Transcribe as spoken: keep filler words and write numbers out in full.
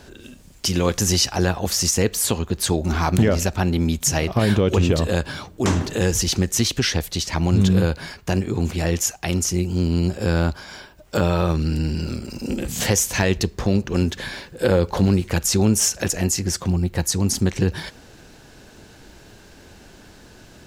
die Leute sich alle auf sich selbst zurückgezogen haben in ja. dieser Pandemiezeit Eindeutig, und, ja. äh, und äh, sich mit sich beschäftigt haben und mhm. äh, dann irgendwie als einzigen äh, ähm, Festhaltepunkt und äh, Kommunikations als einziges Kommunikationsmittel